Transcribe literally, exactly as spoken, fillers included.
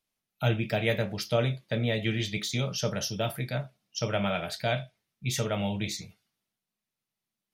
El vicariat apostòlic tenia jurisdicció sobre Sud-àfrica, sobre Madagascar i sobre Maurici.